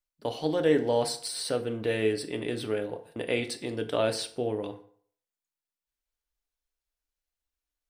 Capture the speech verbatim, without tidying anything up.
The holiday lasts seven days in Israel and eight in the diaspora.